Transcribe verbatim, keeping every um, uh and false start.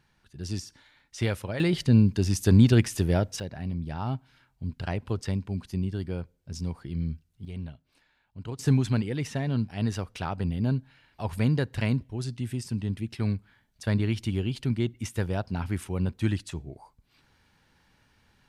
Das ist sehr erfreulich, denn das ist der niedrigste Wert seit einem Jahr, um drei Prozentpunkte niedriger als noch im Jänner. Und trotzdem muss man ehrlich sein und eines auch klar benennen, auch wenn der Trend positiv ist und die Entwicklung zwar in die richtige Richtung geht, ist der Wert nach wie vor natürlich zu hoch.